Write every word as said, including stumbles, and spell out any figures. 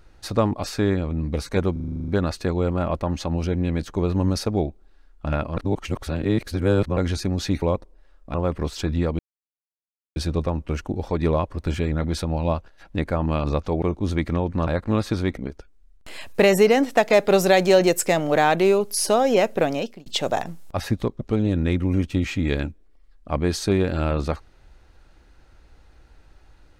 Se tam asi v brzké době nastěhujeme a tam samozřejmě Micku vezmeme sebou. Takže si musí chlat a nové prostředí, aby si to tam trošku ochodila, protože jinak by se mohla někam za tou chvilku zvyknout, na jakmile si zvyknout. Prezident také prozradil dětskému rádiu, co je pro něj klíčové. Asi to úplně nejdůležitější je, aby si